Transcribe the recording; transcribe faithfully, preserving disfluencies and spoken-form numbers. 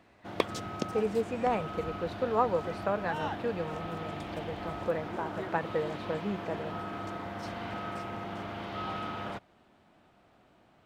Per i residenti di questo luogo questo organo è più di un monumento, ha detto ancora il Papa, è parte della sua vita. Della...